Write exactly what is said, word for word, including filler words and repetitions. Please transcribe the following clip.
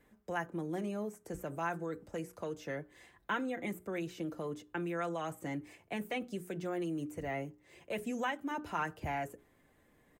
Black millennials to survive workplace culture. I'm your inspiration coach, Amira Lawson, and thank you for joining me today. If you like my podcast,